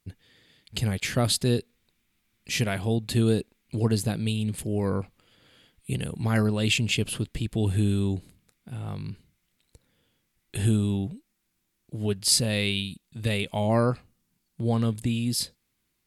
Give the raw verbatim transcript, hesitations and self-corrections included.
Can I trust it? Should I hold to it? What does that mean for, you know, my relationships with people who, um, who would say they are one of these